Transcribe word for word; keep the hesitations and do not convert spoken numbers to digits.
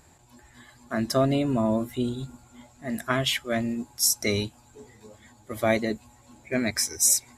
Anthony Mauvie and Ash Wednesday provided remixes.